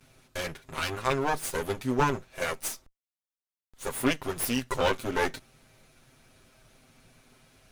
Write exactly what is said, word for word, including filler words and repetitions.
and nine hundred seventy-one hertz. The frequency calculated